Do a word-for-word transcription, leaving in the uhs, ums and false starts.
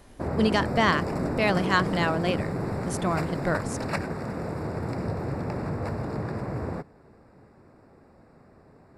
When he got back, barely half an hour later, the storm had burst.